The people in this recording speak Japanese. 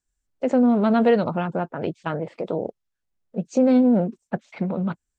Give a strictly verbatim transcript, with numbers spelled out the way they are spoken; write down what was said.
で、その学べるのがフランスだったんで行ったんですけど、いちねん経っても